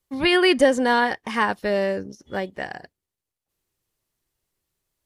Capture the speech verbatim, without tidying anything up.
really does not happen like that.